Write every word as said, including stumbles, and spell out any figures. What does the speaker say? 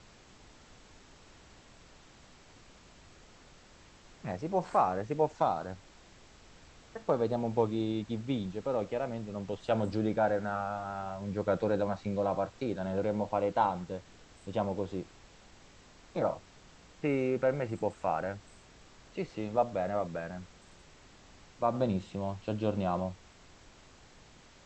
Eh, si può fare, si può fare. E poi vediamo un po' chi, chi vince, però chiaramente non possiamo giudicare una- un giocatore da una singola partita, ne dovremmo fare tante, diciamo così. Però sì, per me si può fare. Sì, sì, va bene, va bene. Va benissimo, ci aggiorniamo.